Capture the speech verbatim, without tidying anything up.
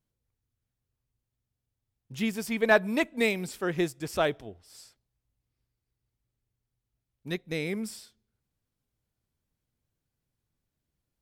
Jesus even had nicknames for his disciples. Nicknames